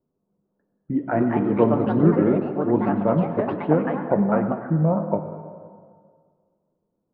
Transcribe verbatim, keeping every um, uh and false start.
Wie einige besondere Möbel wurden die Wandteppiche vom Eigentümer auf